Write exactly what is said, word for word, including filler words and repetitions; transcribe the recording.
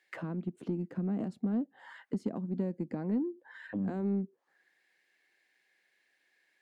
kam die Pflegekammer erstmal, ist ja auch wieder gegangen. Mhm. Ähm,